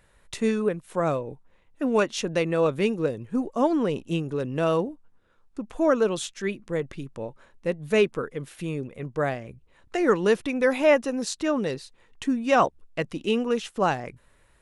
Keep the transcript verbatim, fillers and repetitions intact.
to and fro. And what should they know of England, who only England know? The poor little street-bred people that vapor and fume and brag, they are lifting their heads in the stillness to yelp at the English flag.